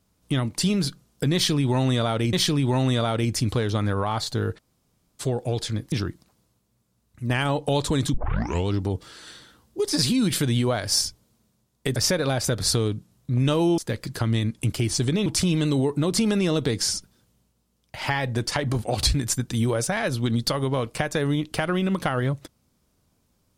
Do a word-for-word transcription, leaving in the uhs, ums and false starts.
you know, teams initially were only allowed initially were only allowed eighteen players on their roster for alternate injury. Now all twenty-two are eligible, which is huge for the U S. It, I said it last episode. No that could come in in case of an injury. No team in the world, no team in the Olympics had the type of alternates that the U S has. When you talk about Katarina, Katarina Macario,